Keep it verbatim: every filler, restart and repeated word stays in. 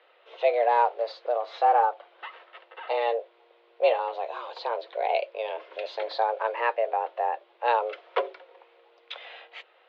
figured out this little setup, and, you know, I was like, oh, it sounds great, you know, this thing, so I'm, I'm happy about that. Um,